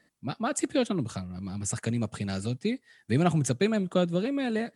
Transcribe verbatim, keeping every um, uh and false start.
מה, מה הציפיות שלנו בכלל, השחקנים מבחינה הזאת? ואם אנחנו מצפים מהם את כל הדברים האלה,